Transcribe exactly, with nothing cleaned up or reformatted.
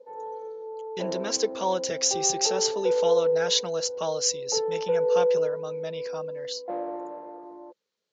In domestic politics, he successfully followed nationalist policies, making him popular among many commoners.